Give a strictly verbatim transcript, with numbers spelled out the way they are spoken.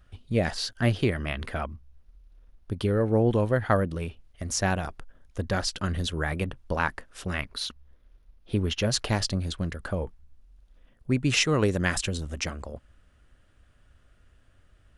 Yes, I hear, Man-cub. Bagheera rolled over hurriedly and sat up, the dust on his ragged, black flanks. He was just casting his winter coat. We be surely the masters of the jungle.